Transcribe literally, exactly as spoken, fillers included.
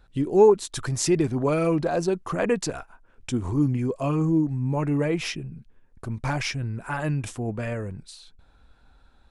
You ought to consider the world as a creditor, to whom you owe moderation, compassion, and forbearance.